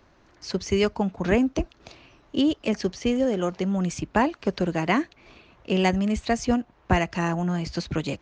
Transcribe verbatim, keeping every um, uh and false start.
subsidio concurrente y el subsidio del orden municipal que otorgará la administración para cada uno de estos proyectos.